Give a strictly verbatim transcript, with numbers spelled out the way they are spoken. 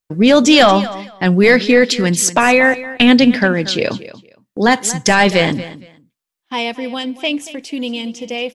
real deal, and we're here to inspire and encourage you. Let's dive in. Hi, everyone. Thanks for tuning in today